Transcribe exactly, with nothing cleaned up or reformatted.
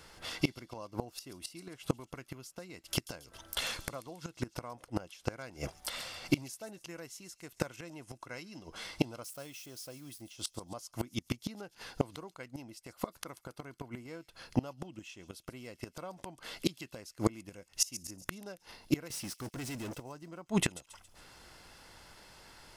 и прикладывал все усилия, чтобы противостоять Китаю. Продолжит ли Трамп начатое ранее? И не станет ли российское вторжение в Украину и нарастающее союзничество Москвы и Пекина вдруг одним из тех факторов, которые повлияют на будущее восприятие Трампом и китайского лидера Си Цзиньпина, и российского президента Владимира Путина?